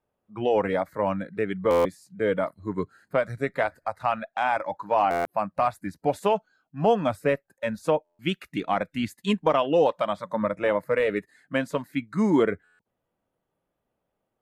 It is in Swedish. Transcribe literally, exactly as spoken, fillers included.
Gloria från David Bowies döda huvud. För att jag tycker att, att han är och var fantastisk på så många sätt, en så viktig artist. Inte bara låtarna som kommer att leva för evigt, men som figur